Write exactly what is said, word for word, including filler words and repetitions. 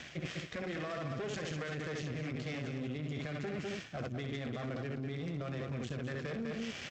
It can be live on the first station radio station here in Cairns in the Linky country at the B B M Bummer meeting, ninety-eight point seven F M.